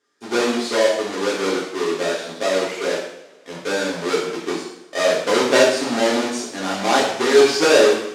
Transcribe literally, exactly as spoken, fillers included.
Then you saw from the Red Road quarterbacks, Tyler Sheck and Ben Wood, because uh, both had some moments, and I might dare say